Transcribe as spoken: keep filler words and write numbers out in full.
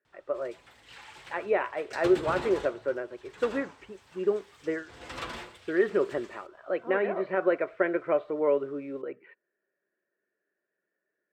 But like, I, yeah, I, I was watching this episode and I was like, it's so weird. We don't there. There is no pen pal now. Like oh, now, really? You just have like a friend across the world who you like.